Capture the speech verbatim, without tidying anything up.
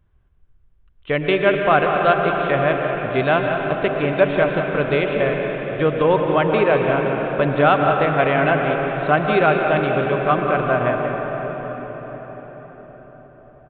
ਚੰਡੀਗੜ੍ਹ ਭਾਰਤ ਦਾ ਇੱਕ ਸ਼ਹਿਰ, ਜ਼ਿਲ੍ਹਾ ਅਤੇ ਕੇਂਦਰ ਸ਼ਾਸਤ ਪ੍ਰਦੇਸ਼ ਹੈ ਜੋ ਦੋ ਗੁਆਂਢੀ ਰਾਜਾਂ ਪੰਜਾਬ ਅਤੇ ਹਰਿਆਣਾ ਦੀ ਸਾਂਝੀ ਰਾਜਧਾਨੀ ਵਜੋਂ ਕੰਮ ਕਰਦਾ ਹੈ।